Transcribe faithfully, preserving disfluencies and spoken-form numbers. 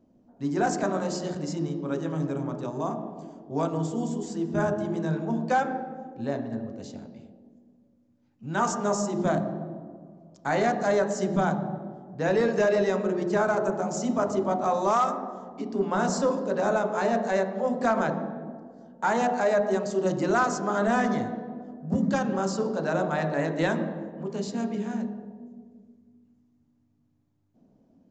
Dijelaskan oleh Syekh di sini, para jemaah yang dirahmati Allah, wa nususus sifati minal muhkam la minal mutasyabih. Nas-nas sifat, ayat-ayat sifat, dalil-dalil yang berbicara tentang sifat-sifat Allah itu masuk ke dalam ayat-ayat muhkamat, ayat-ayat yang sudah jelas maknanya, bukan masuk ke dalam ayat-ayat yang mutasyabihat.